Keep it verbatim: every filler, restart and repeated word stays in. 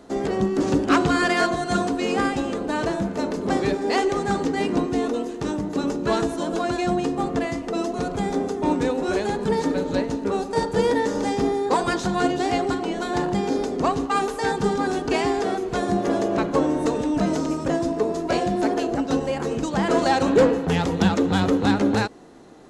Amarelo não vi ainda, o vermelho não tenho medo. No azul foi que eu encontrei o meu branco estrangeiro. Com as cores reunidas, vou passando onde quero. A cor azul, verde, branco, verde, aqui, do lero, lero, lero, lero, lero, lero, lero.